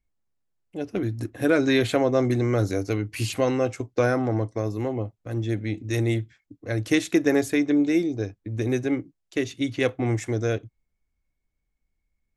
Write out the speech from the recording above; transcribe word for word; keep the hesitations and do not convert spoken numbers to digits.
Ya tabii de- herhalde yaşamadan bilinmez ya. Tabii pişmanlığa çok dayanmamak lazım ama bence bir deneyip yani keşke deneseydim değil de bir denedim keşke iyi ki yapmamışım ya da